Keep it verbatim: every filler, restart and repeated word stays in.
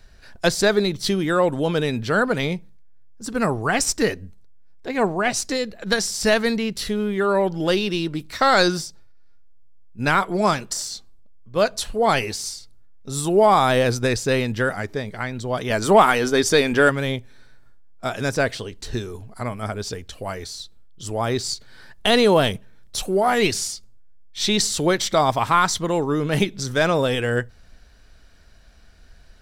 A seventy-two-year-old woman in Germany has been arrested. They arrested the seventy-two-year-old lady because not once, but twice, Zwei, as they say in Germany, I think, ein Zwei, yeah, Zwei, as they say in Germany, uh, and that's actually two. I don't know how to say twice. Zweiss. Anyway, twice she switched off a hospital roommate's ventilator